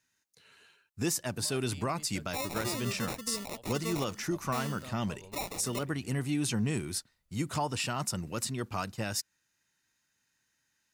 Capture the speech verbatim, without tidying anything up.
This episode is brought to you by Progressive Insurance. Whether you love true crime or comedy, celebrity interviews or news, you call the shots on what's in your podcast.